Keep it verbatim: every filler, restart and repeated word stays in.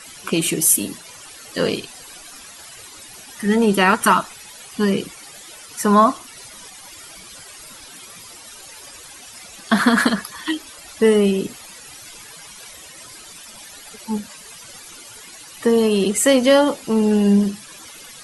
可以学习。对，可是你只要找对什么？对，嗯，对，所以就嗯。